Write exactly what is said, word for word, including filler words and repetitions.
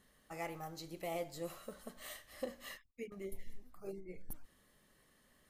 magari mangi di peggio. Quindi, quindi